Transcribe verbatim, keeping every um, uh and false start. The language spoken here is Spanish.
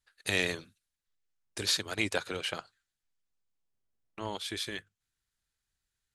Eh, Tres semanitas creo ya. No, sí, sí.